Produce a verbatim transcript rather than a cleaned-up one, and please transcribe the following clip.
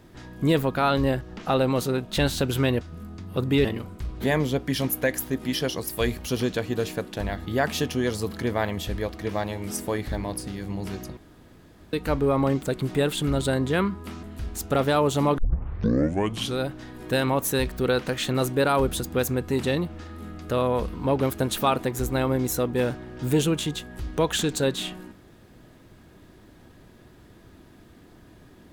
Nie wokalnie, ale może cięższe brzmienie w odbijaniu. Wiem, że pisząc teksty piszesz o swoich przeżyciach i doświadczeniach. Jak się czujesz z odkrywaniem siebie, odkrywaniem swoich emocji w muzyce? Muzyka była moim takim pierwszym narzędziem. Sprawiało, że mogę... że te emocje, które tak się nazbierały przez powiedzmy tydzień, to mogłem w ten czwartek ze znajomymi sobie wyrzucić, pokrzyczeć,